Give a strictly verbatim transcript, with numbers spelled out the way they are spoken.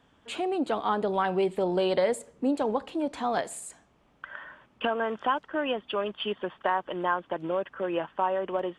Chairman Jong on the line with the latest. Min Jong, what can you tell us? Kyung-eun, South Korea's Joint Chiefs of Staff announced that North Korea fired what is